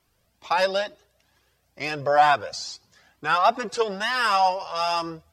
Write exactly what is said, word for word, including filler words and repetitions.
Pilate and Barabbas. Now, up until now, um,